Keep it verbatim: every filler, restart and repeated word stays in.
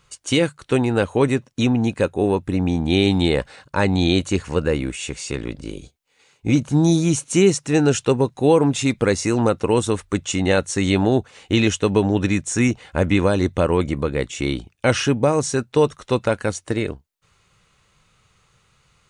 тех, кто не находит им никакого применения, а не этих выдающихся людей. Ведь неестественно, чтобы кормчий просил матросов подчиняться ему или чтобы мудрецы обивали пороги богачей. Ошибался тот, кто так острил.